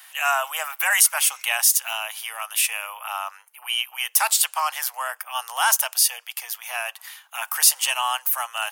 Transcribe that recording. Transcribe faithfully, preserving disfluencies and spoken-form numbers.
Uh, we have a very special guest uh, here on the show. Um, we we had touched upon his work on the last episode because we had uh, Chris and Jen on from uh,